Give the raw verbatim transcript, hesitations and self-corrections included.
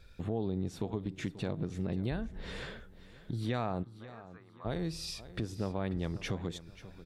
волені свого відчуття визнання, я займаюсь пізнаванням чогось